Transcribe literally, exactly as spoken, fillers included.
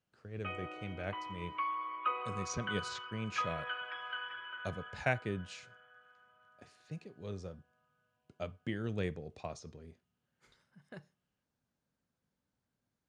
creative, they came back to me and they sent me a screenshot of a package. I think it was a a beer label, possibly.